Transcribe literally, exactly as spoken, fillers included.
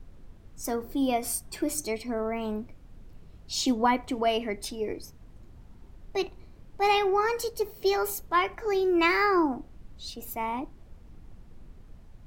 Sophia twisted her ring. She wiped away her tears. But, but I wanted to feel sparkly now, she said.